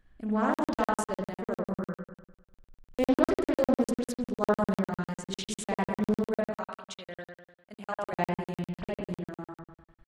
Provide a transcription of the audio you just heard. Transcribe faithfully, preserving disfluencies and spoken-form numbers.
and wild thoughts that never occurred. They looked at her with tears with love in their eyes as she sat in her little red rocking chair and held Raggedy tightly in her arm.